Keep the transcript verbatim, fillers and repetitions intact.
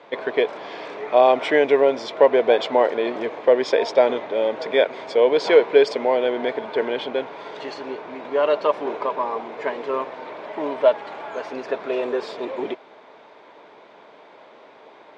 Cricket, um, three hundred runs is probably a benchmark, and you probably set a standard um, to get. So we'll see how it plays tomorrow, and then we make a determination then. Jason, we had a tough World Cup, um, trying to prove that West Indies could play in this in O D I.